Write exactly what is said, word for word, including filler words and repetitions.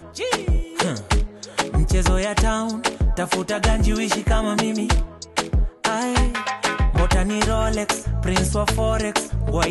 hmm. Mchezo ya town, tafuta ganji wishi kama mimi. Ai, bota ni Rolex, Prince wa Forex.